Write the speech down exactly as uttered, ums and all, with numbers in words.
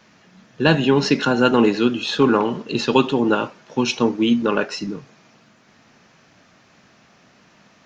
L'avion s'écrasa dans les eaux du Solent et se retourna, projetant Weed dans l'accident.